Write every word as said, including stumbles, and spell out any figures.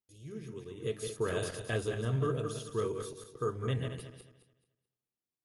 usually expressed as a number of strokes per minute.